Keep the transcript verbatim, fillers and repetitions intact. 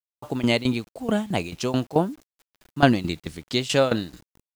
kumenya ringi kura na gichonko malu identification